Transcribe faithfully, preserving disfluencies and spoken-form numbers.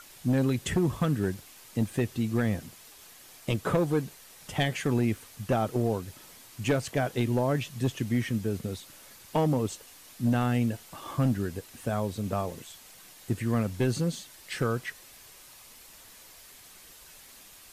nearly two hundred fifty grand. And covid tax relief dot org just got a large distribution business almost nine hundred thousand dollars. If you run a business, church,